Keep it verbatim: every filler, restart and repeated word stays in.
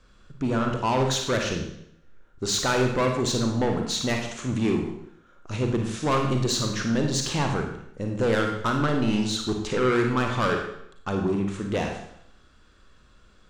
beyond all expression. The sky above was in a moment snatched from view. I had been flung into some tremendous cavern, and there, on my knees, with terror in my heart, I waited for death.